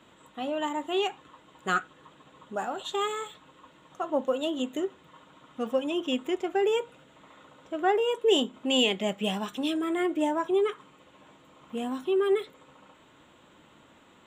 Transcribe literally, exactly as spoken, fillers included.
Ayo olahraga yuk. Nah, Mbak Osha, kok boboknya gitu? Boboknya gitu, coba lihat. Coba lihat nih. Nih ada biawaknya, mana biawaknya nak? Biawaknya mana?